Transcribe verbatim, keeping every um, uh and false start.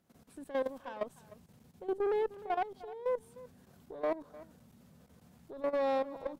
This is our little house. Isn't it precious? Little, little um, old